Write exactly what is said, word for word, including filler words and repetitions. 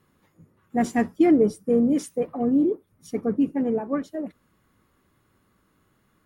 Las acciones de Neste Oil se cotizan en la bolsa de Hong Kong.